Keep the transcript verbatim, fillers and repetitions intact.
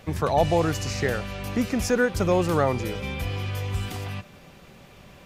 for all boaters to share. Be considerate to those around you.